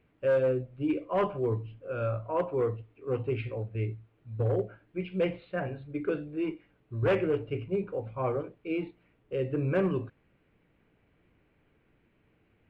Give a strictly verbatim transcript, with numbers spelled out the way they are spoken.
uh, the outward uh, outward rotation of the bow, which makes sense because the regular technique of Harun is uh, the Memluk